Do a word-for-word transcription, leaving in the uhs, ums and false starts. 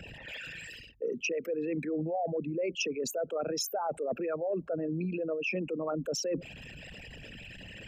C'è per esempio un uomo di Lecce che è stato arrestato la prima volta nel millenovecentonovantasette